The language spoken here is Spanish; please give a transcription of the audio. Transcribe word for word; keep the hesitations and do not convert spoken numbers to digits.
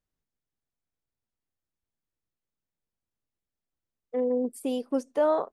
Mm, sí, justo